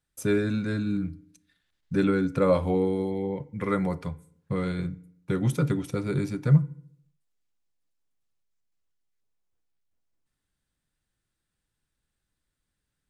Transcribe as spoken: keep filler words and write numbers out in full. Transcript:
Del, del- de lo del trabajo remoto. Eh, ¿Te gusta? ¿Te gusta ese, ese tema?